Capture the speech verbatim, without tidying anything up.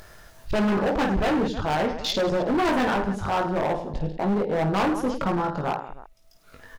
Wenn mein Opa die Wände streicht, stellt er immer sein altes Radio auf und hört N D R neunzig Komma drei.